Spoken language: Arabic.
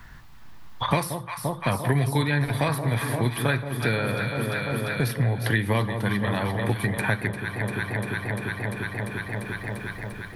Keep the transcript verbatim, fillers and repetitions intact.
خاص آه، برومو كود يعني خاص من في ويب سايت آه، اسمه تريفاجو تقريبا او بوكينج حاجه كده.